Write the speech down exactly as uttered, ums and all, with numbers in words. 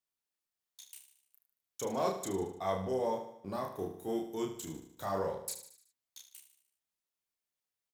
tomato abụọ n'akụkụ otu karọt.